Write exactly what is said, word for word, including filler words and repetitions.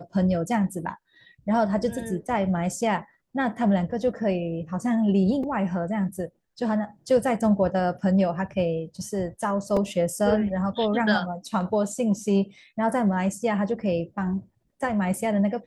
朋友这样子吧，然后他就自己在马来西亚，嗯、那他们两个就可以好像里应外合这样子，就好像就在中国的朋友，他可以就是招收学生，然后够让他们传播信息，然后在马来西亚他就可以帮在马来西亚的那个